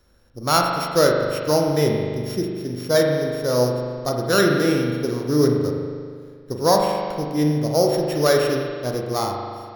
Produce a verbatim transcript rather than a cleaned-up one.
The master stroke of strong men consists in saving themselves by the very means that have ruined them. Gavroche took in the whole situation at a glance.